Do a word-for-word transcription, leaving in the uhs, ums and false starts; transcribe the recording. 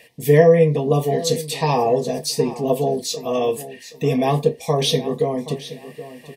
varying the levels of tau, that's the levels of the amount of parsing we're going to